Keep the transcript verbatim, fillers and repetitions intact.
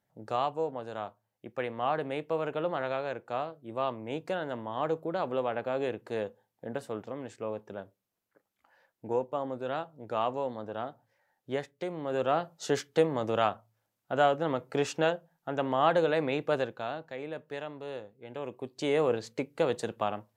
காவோ மதுரா. இப்படி மாடு மேய்ப்பவர்களும் அழகாக இருக்கா, இவா மேய்க்கிற அந்த மாடு கூட அவ்வளவு அழகாக இருக்கு என்று சொல்கிறோம் இந்த ஸ்லோகத்தில். கோபா மதுரா, காவோ மதுரா, யஷ்டிம் மதுரா, சிஷ்டிம் மதுரா. அதாவது நம்ம கிருஷ்ணர் அந்த மாடுகளை மேய்ப்பதற்காக கையில் பிரம்பு என்ற ஒரு குச்சியை ஒரு ஸ்டிக்கை வச்சிருப்பாராம்.